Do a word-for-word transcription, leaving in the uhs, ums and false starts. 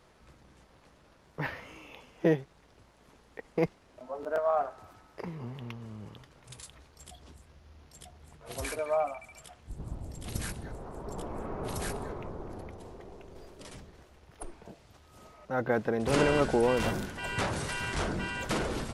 Encontré bala. Encontré bala. Acá, treinta tiene un escudo.